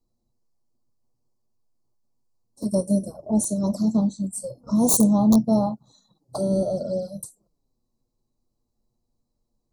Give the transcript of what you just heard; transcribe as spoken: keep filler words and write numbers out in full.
对的对的，我喜欢开放世界，我还喜欢那个呃呃呃